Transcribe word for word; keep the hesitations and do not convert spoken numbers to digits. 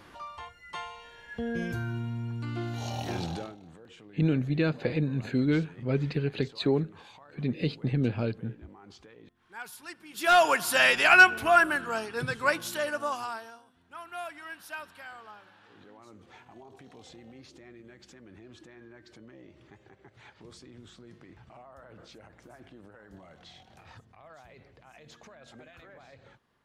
Hin und wieder verenden Vögel, weil sie die Reflexion für den echten Himmel halten. Now Sleepy Joe would say the unemployment rate in the great state of Ohio. No, no, you're in South Carolina. I want people to see me standing next to him and him standing next to me. We'll see who's sleepy. All right, Chuck, thank you very much. All right, uh, it's Chris, but anyway.